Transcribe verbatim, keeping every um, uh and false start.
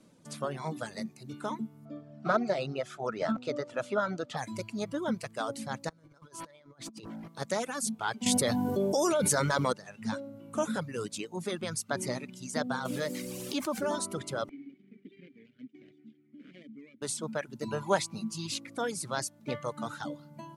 twoją walentynką? Mam na imię Furia. Kiedy trafiłam do Czartek, nie byłam taka otwarta na nowe znajomości. A teraz patrzcie, urodzona modelka. Kocham ludzi, uwielbiam spacerki, zabawy i po prostu chciałabym... By super, gdyby właśnie dziś ktoś z was mnie pokochał.